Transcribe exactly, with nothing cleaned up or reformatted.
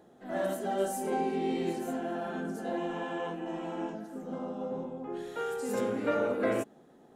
As the seasons ebb and flow, to your grace.